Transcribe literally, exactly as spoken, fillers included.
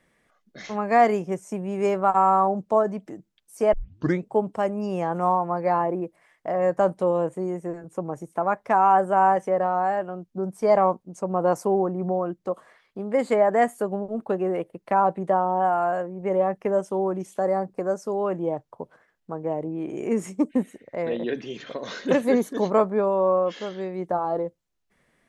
Magari che si viveva un po' di più, si era in compagnia, no? Magari, eh, tanto si, si- insomma, si stava a casa, si era, eh, non, non si era insomma da soli molto. Invece adesso comunque che, che capita vivere anche da soli, stare anche da soli, ecco, magari sì, sì, eh, Meglio di no. preferisco proprio, proprio evitare.